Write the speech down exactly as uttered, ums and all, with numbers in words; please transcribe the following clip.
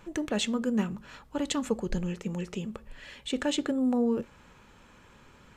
întâmpla și mă gândeam, oare ce am făcut în ultimul timp? Și ca și când mă